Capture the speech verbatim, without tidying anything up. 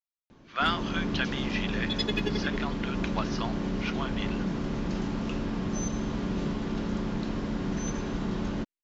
vingt rue Camille Gillet, cinquante-deux trois cents, Joinville.